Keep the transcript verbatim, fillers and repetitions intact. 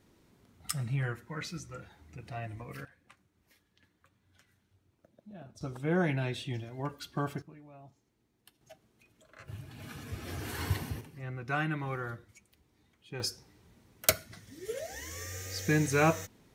And here, of course, is the, the dynamotor. Yeah, it's a very nice unit. Works perfectly well. And the dynamotor just spins up